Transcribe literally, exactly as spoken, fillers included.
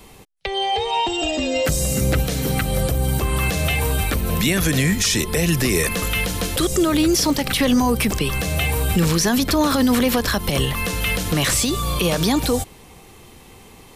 Bienvenue chez L D M. Toutes nos lignes sont actuellement occupées. Nous vous invitons à renouveler votre appel. Merci et à bientôt.